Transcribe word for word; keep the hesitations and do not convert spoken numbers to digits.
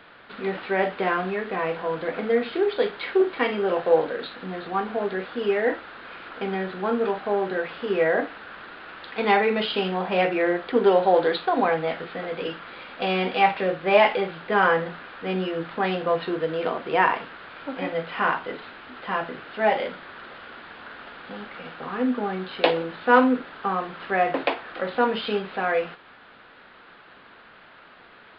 your thread down your guide holder, and there's usually two tiny little holders, and there's one holder here, and there's one little holder here, and every machine will have your two little holders somewhere in that vicinity. And after that is done, then you plain go through the needle of the eye, okay. and the top is top is threaded. Okay, so I'm going to some um, threads or some machines, sorry.